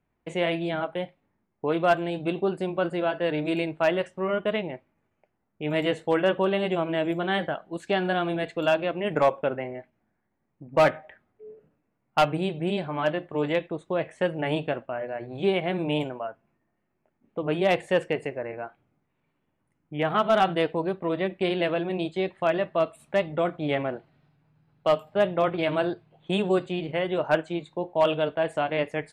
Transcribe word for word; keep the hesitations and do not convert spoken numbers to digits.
कैसे आएगी यहाँ पे, कोई बात नहीं, बिल्कुल सिंपल सी बात है। रिवील इन फाइल एक्सप्लोरर करेंगे, इमेजेस फोल्डर खोलेंगे जो हमने अभी बनाया था, उसके अंदर हम इमेज को लाके अपनी ड्रॉप कर देंगे। बट अभी भी हमारे प्रोजेक्ट उसको एक्सेस नहीं कर पाएगा, ये है मेन बात। तो भैया एक्सेस कैसे करेगा, यहाँ पर आप देखोगे प्रोजेक्ट के ही लेवल में नीचे एक फाइल है पबस्पेक dot E M L. पबस्पेक dot E M L ही वो चीज़ है जो हर चीज़ को कॉल करता है, सारे एसेट्स